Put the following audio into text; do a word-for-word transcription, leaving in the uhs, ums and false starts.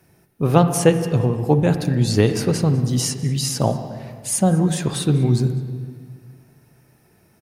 vingt-sept rue Robert Luzet, soixante-dix, huit cents, Saint-Loup-sur-Semouse